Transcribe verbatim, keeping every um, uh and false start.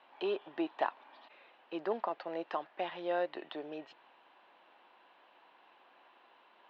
et bêta. Et donc quand on est en période de méditation,